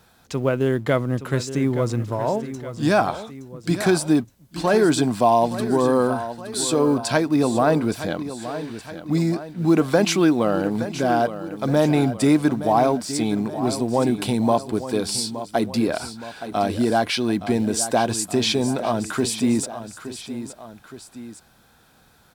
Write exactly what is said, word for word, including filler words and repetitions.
to whether Governor Christie was involved? Yeah, because the players involved were so tightly aligned with him. We would eventually learn that a man named David Wildstein was the one who came up with this idea. Uh, he had actually been the statistician on Christie's